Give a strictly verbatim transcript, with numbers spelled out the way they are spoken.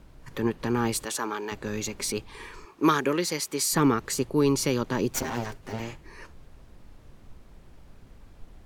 naista samannäköiseksi, mahdollisesti samaksi kuin se, jota itse ajattelee.